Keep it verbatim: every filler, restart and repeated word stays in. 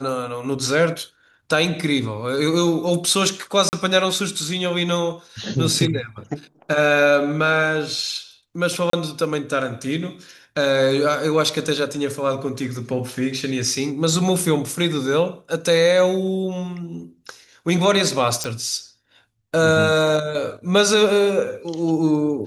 no, no- no deserto, está incrível. Eu, eu- houve pessoas que quase apanharam um sustozinho ali no, no cinema. Uh, mas, mas falando também de Tarantino, uh, eu eu acho que até já tinha falado contigo do Pulp Fiction e assim, mas o meu filme preferido dele até é o, o Inglourious Basterds. Uhum. Uh, mas uh, o,